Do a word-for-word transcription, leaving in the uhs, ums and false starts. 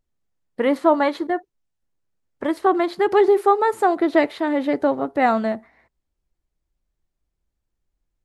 Principalmente, de- Principalmente depois da informação que o Jack Chan rejeitou o papel, né?